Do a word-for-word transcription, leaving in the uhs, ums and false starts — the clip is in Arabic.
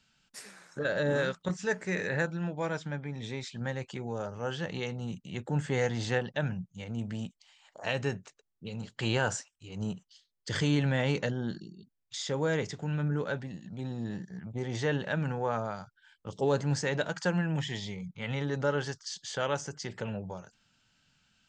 آه، نعم. قلت لك هذه المباراة ما بين الجيش الملكي والرجاء يعني يكون فيها رجال أمن يعني بعدد يعني قياسي يعني. تخيل معي ال- الشوارع تكون مملوءة بال- بال- برجال الأمن والقوات المساعدة أكثر من المشجعين يعني لدرجة شراسة تلك المباراة.